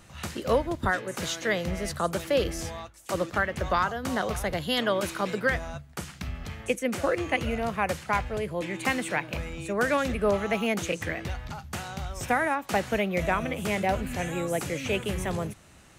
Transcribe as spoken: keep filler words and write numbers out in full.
The oval part with the strings is called the face, while the part at the bottom that looks like a handle is called the grip. It's important that you know how to properly hold your tennis racket, so we're going to go over the handshake grip. Start off by putting your dominant hand out in front of you like you're shaking someone's